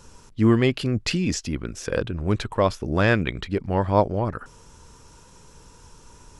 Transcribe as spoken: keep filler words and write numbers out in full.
You were making tea, Stephen said, and went across the landing to get more hot water.